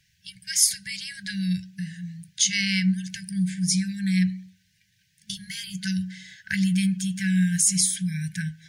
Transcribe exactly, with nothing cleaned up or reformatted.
In questo periodo eh, c'è molta confusione in merito all'identità sessuata.